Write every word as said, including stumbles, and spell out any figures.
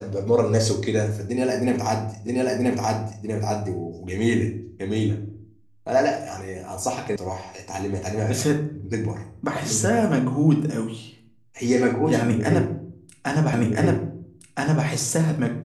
بمر الناس وكده، فالدنيا لا الدنيا بتعدي، الدنيا لا الدنيا بتعدي، الدنيا بتعدي وجميله جميله. لا لا يعني انصحك انت تروح تعلمها بس تعلمها هي تكبر. بحسها مجهود قوي. هي مجهود يعني انا انا بح... يعني انا انا بحسها